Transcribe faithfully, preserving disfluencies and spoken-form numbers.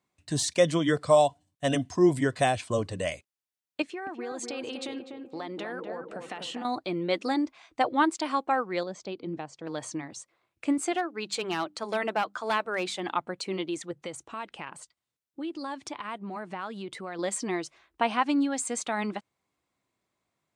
to schedule your call and improve your cash flow today. If you're a real estate agent, lender, or professional in Midland that wants to help our real estate investor listeners, consider reaching out to learn about collaboration opportunities with this podcast. We'd love to add more value to our listeners by having you assist our investors.